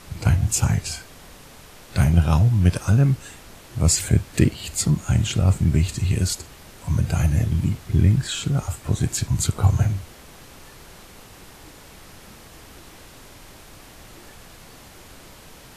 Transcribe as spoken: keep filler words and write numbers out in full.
deine Zeit, dein Raum mit allem, was für dich zum Einschlafen wichtig ist, um in deine Lieblingsschlafposition zu kommen.